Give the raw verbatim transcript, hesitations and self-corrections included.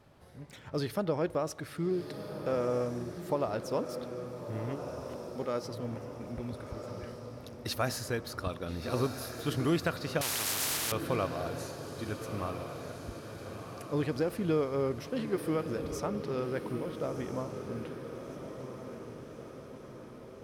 Also, ich fand, heute war es gefühlt, ähm, voller als sonst. Mhm. Oder ist das nur 'n dummes Gefühl von mir? Ich weiß es selbst grad gar nicht. Also, zwischendurch dachte ich auch, dass es voller war als die letzten Male. Also, ich habe sehr viele, äh, Gespräche geführt, sehr interessant, äh, sehr coole Leute da wie immer und